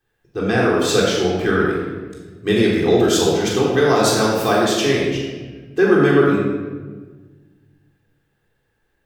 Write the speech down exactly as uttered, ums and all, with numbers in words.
The matter of sexual purity. Many of the older soldiers don't realize how the fight has changed. They remember